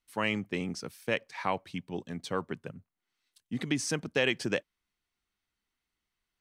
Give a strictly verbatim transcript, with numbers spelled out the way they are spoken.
frame things affect how people interpret them. You can be sympathetic to the